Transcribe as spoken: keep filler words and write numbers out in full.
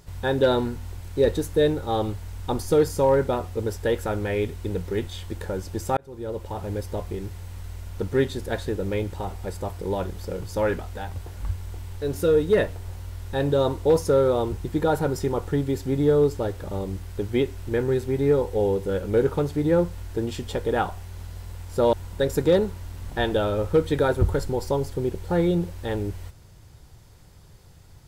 And um, yeah, just then, um, I'm so sorry about the mistakes I made in the bridge, because besides all the other part I messed up in, the bridge is actually the main part I stuffed a lot in, so sorry about that. And so yeah, and um, also um, if you guys haven't seen my previous videos, like um, the Vit Memories video or the emoticons video, then you should check it out. So thanks again, and uh, hope you guys request more songs for me to play in, and